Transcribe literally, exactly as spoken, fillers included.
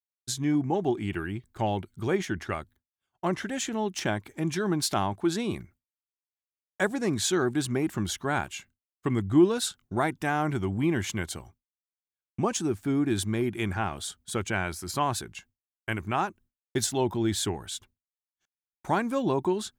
This new mobile eatery, called Glacier Truck, on traditional Czech and German-style cuisine. Everything served is made from scratch, from the gulas right down to the Wiener Schnitzel. Much of the food is made in-house, such as the sausage, and if not, it's locally sourced. Prineville locals